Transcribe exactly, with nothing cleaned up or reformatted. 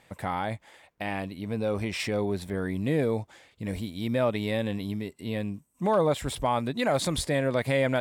Mackay. And even though his show was very new, you know, he emailed Ian, and Ian more or less responded, you know, some standard like, hey, I'm not